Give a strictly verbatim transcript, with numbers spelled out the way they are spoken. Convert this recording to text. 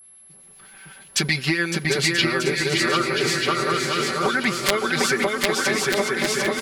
To begin to begin this journey, we're going to be focusing.